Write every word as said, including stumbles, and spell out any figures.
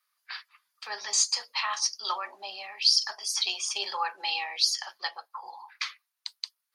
For a list of past Lord Mayors of the city, see Lord Mayors of Liverpool.